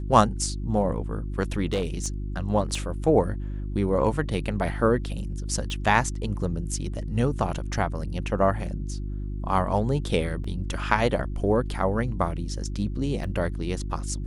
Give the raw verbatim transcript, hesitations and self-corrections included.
Once, moreover, for three days, and once for four, we were overtaken by hurricanes of such vast inclemency that no thought of traveling entered our heads, our only care being to hide our poor cowering bodies as deeply and darkly as possible.